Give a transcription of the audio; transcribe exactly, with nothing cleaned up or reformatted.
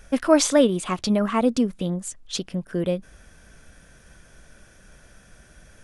Of course ladies have to know how to do things, she concluded.